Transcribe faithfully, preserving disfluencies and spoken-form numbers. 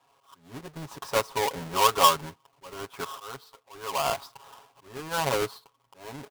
For you to be successful in your garden, whether it's your first or your last, we are your hosts, Ben